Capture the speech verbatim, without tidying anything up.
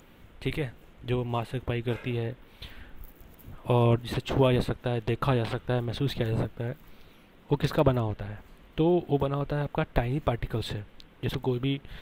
ठीक है, जो मासिक पाई करती है और जिसे छुआ जा सकता है, देखा जा सकता है, महसूस किया जा सकता है, वो किसका बना होता है? तो वो बना होता है आपका टाइनी पार्टिकल से। जैसे कोई भी